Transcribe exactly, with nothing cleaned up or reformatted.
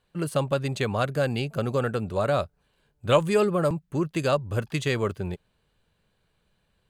లు సంపాదించే మార్గాన్ని కనుగొనడం ద్వారా ద్రవ్యోల్బణం పూర్తిగా భర్తీ చేయబడుతుంది.